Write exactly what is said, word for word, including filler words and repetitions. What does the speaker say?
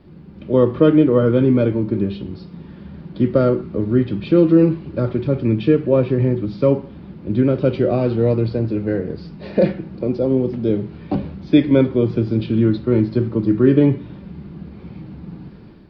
or are pregnant or have any medical conditions. Keep out of reach of children. After touching the chip, wash your hands with soap, and do not touch your eyes or other sensitive areas. Don't tell me what to do. Seek medical assistance should you experience difficulty breathing.